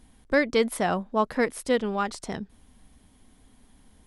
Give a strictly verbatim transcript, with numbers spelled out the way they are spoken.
Bert did so, while Kurt stood and watched him.